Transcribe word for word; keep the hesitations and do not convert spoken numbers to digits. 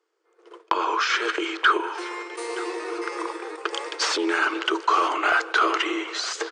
عاشقی تو، سینه‌ام دکان عطاریست.